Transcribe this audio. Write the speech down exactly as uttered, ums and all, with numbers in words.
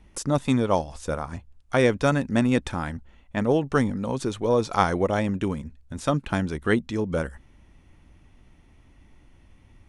"It's nothing at all," said I. "I have done it many a time, and old Brigham knows as well as I what I am doing, and sometimes a great deal better."